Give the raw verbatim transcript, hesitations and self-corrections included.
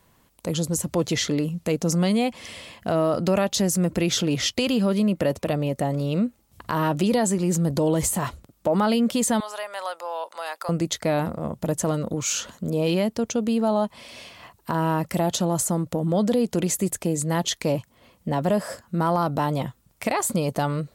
Takže sme sa potešili tejto zmene. Do Rače sme prišli štyri hodiny pred premietaním a vyrazili sme do lesa. Pomalinky samozrejme, lebo moja kondička predsa len už nie je to, čo bývala. A kráčala som po modrej turistickej značke na vrch Malá Baňa. Krásne je tam,